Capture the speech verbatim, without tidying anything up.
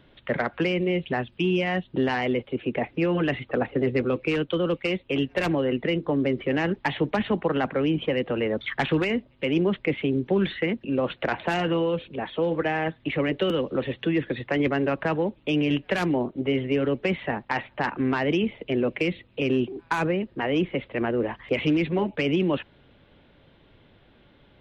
terraplenes, las vías, la electrificación, las instalaciones de bloqueo, todo lo que es el tramo del tren convencional a su paso por la provincia de Toledo. A su vez, pedimos que se impulse los trazados, las obras y sobre todo los estudios que se están llevando a cabo en el tramo desde Oropesa hasta Madrid, en lo que es el AVE Madrid-Extremadura. Y asimismo pedimos